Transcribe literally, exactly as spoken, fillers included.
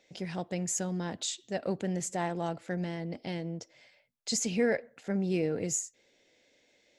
You're helping so much to open this dialogue for men, and just to hear it from you is